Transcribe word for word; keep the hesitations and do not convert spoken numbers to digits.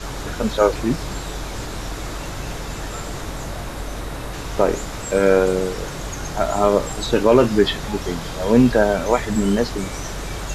خمسة وعشرين. طيب أه هشغلك بشكل تاني. لو انت واحد من الناس اللي